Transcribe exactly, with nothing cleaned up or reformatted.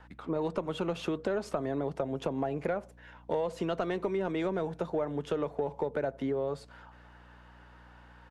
Me gustan mucho los shooters, también me gusta mucho Minecraft. O si no, también con mis amigos me gusta jugar mucho los juegos cooperativos